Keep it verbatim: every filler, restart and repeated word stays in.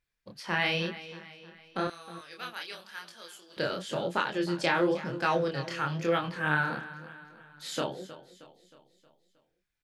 才嗯，有办法用它特殊的手法，就是加入很高温的汤，就让它熟。